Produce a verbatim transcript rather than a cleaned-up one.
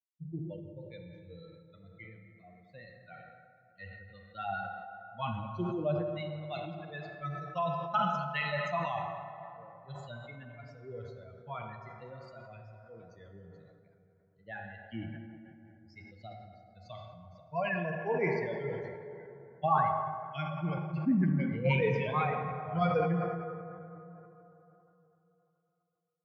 sukupolvikokemus tämän kirjan mukaan ollut se, että, että tota, vanhemmat sukulaiset niin ovat ystäviensä kanssa tanssanteilleet salaa jossain pimenevässä yössä ja paineet sitten jossain vaiheessa poliisia huomiselläkään ja jääneet kiinni. Ja siitä on saatu sitten sakkomassa. Painelleet poliisia yössä? Pain. Aivan kyllä, painelleet poliisia. Pain. Mä ajattelin, mitä?